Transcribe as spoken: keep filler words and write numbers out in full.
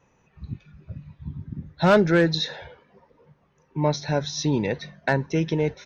Hundreds must have seen it and taken it